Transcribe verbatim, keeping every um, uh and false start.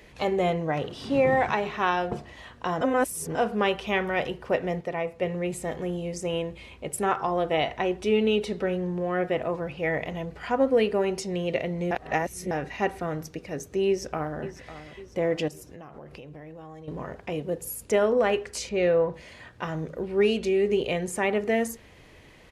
And then right here I have um, most of my camera equipment that I've been recently using. It's not all of it. I do need to bring more of it over here, and I'm probably going to need a new set of headphones because these are, they're just not working very well anymore. I would still like to um, redo the inside of this.